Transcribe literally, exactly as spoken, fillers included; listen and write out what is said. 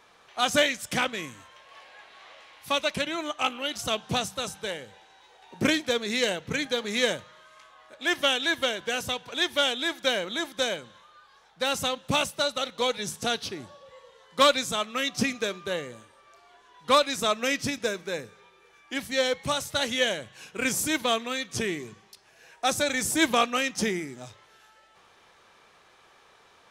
I say it's coming. Father, can you anoint some pastors there? Bring them here. Bring them here. Leave there. Leave there. There's some. Leave there. Leave them. Leave them. There are some pastors that God is touching. God is anointing them there. God is anointing them there. If you're a pastor here, receive anointing. I say receive anointing.